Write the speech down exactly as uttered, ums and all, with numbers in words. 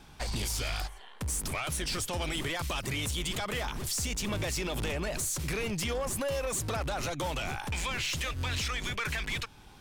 Пятница. С двадцать шестого ноября по третьего декабря в сети магазинов ДНС грандиозная распродажа года. Вас ждет большой выбор компьютеров.